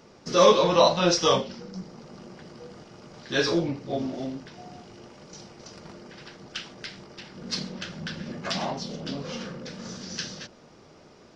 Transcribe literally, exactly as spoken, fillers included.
Da unten, aber der andere ist da. Der ist oben, oben, oben. Ganz wurscht.